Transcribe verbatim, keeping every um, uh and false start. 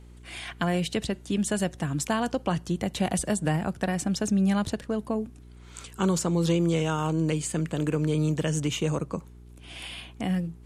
Ale ještě předtím se zeptám, stále to platí, ta ČSSD, o které jsem se zmínila před chvilkou? Ano, samozřejmě, já nejsem ten, kdo mění dres, když je horko.